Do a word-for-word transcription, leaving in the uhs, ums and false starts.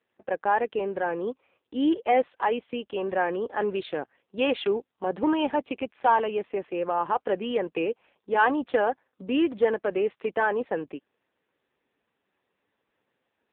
प्रकारकेन्द्राणि E S I C केन्द्राणि अन्विष येषु मधुमेहचिकित्सालयस्य सेवाः प्रदीयन्ते यानि च बीड् जनपदे स्थितानि सन्ति।